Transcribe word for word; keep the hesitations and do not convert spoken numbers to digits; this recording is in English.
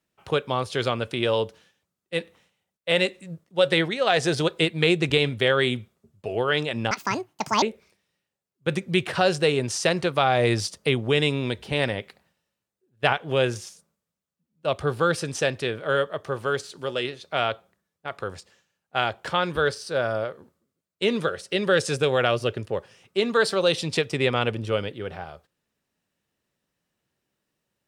put monsters on the field. And, and it what they realized is it made the game very boring and not fun to play. But the, because they incentivized a winning mechanic, that was a perverse incentive or a perverse relation, uh, not perverse, uh, converse, uh, inverse. Inverse is the word I was looking for. Inverse relationship to the amount of enjoyment you would have.